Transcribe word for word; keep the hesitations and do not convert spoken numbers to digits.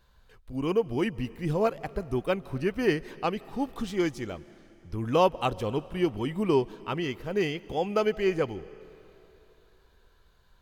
পুরনো বই বিক্রি হওয়ার একটা দোকান খুঁজে পেয়ে আমি খুব খুশি হয়েছিলাম। দুর্লভ আর জনপ্রিয় বইগুলো আমি এখানে কম দামে পেয়ে যাব।